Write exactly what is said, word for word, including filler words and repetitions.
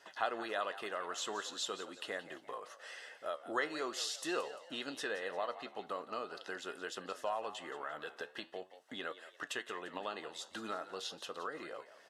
How do we allocate our resources so that we can do both? Uh, radio still, even today, a lot of people don't know that there's a, there's a mythology around it that people, you know, particularly millennials, do not listen to the radio.